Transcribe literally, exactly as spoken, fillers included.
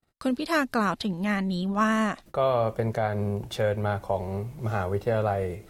คุณพิธากล่าวถึงงานนี้ว่าก็เป็นการเชิญมาของมหาวิทยาลัย